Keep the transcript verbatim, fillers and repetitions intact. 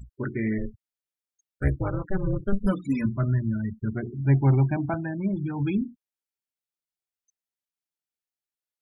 porque recuerdo que muchos lo sí en pandemia, de hecho, re- recuerdo que en pandemia yo vi